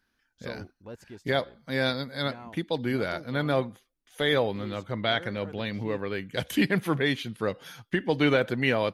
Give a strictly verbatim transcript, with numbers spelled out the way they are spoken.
So yeah. let's get started. Yep. Yeah. And, and now, people do that. And then they'll fail and then they'll come back and they'll blame whoever they got the information from. People do that to me all the